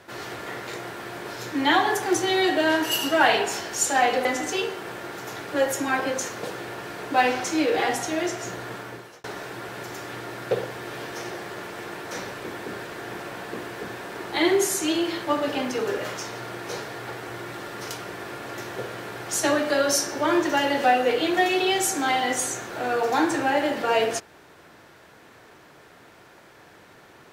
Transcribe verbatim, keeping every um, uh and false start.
Now let's consider the right side of density. Let's mark it by two asterisks. And see what we can do with it. So it goes one divided by the in radius minus uh, one divided by two.